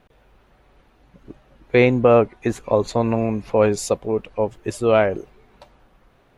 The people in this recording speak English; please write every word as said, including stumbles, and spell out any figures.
Weinberg is also known for his support of Israel.